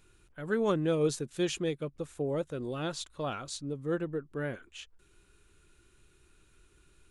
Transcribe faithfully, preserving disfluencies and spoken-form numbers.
Everyone knows that fish make up the fourth and last class in the vertebrate branch.